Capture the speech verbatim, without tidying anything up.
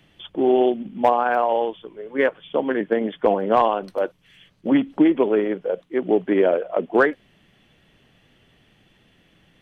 school miles. I mean, we have so many things going on, but we we believe that it will be a, a great